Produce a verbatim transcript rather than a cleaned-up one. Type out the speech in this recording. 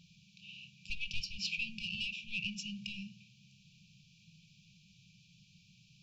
Can you get me stronger left, right and center?